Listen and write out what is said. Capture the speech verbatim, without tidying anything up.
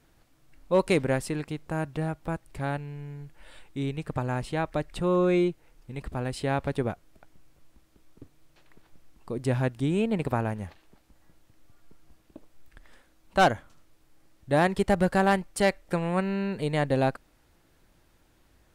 Oke, berhasil kita dapatkan. Ini kepala siapa coy? Ini kepala siapa coba? Kok jahat gini nih kepalanya? Ntar. Dan kita bakalan cek temen. Ini adalah